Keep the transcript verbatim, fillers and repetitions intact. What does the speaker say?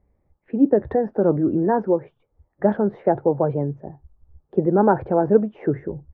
Filipek często robił im na złość, gasząc światło w łazience, kiedy mama chciała zrobić siusiu.